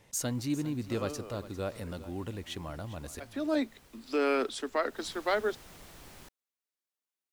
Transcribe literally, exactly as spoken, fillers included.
സഞ്ജീവനി വിദ്യ വശത്താക്കുക എന്ന ഗൂഢലക്ഷ്യമാണ് മനസ്സിൽ.